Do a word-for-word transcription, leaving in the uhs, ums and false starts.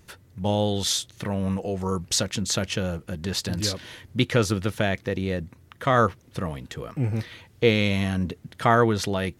balls thrown over such and such a, a distance yep. because of the fact that he had Carr throwing to him. Mm-hmm. And Carr was like,